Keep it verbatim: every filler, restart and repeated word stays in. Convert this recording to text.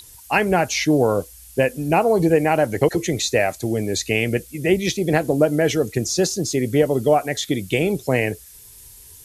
I'm not sure that not only do they not have the coaching staff to win this game, but they just even have the measure of consistency to be able to go out and execute a game plan